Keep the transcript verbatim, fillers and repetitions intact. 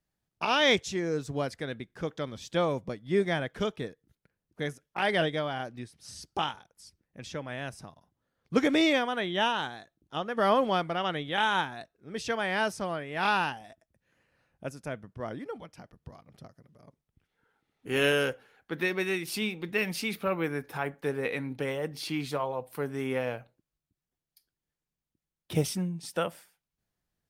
I choose what's going to be cooked on the stove, but you got to cook it because I got to go out and do some spots and show my asshole. Look at me. I'm on a yacht. I'll never own one, but I'm on a yacht. Let me show my asshole on a yacht. That's the type of broad. You know what type of broad I'm talking about. Yeah, but then, but then she, but then she's probably the type that in bed she's all up for the uh, kissing stuff.